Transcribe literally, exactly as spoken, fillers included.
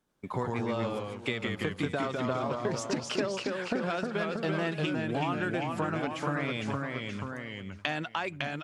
Courtney Love gave him fifty thousand dollars to kill her husband, and then he wandered in front of a train. And I and